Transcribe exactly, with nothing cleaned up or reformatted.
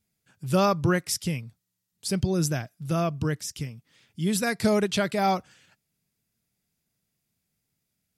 The Bricks King. Simple as that. The Bricks King. Use that code at checkout.